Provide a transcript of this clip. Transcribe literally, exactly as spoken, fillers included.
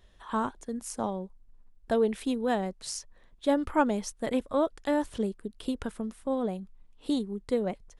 heart and soul. Though in few words, Jem promised that if aught earthly could keep her from falling, he would do it.